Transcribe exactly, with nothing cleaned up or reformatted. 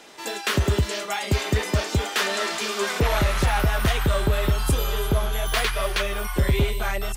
The cushion right here, this what you could do. Boy, try to make her with them two, just gon' break her with them three. Finest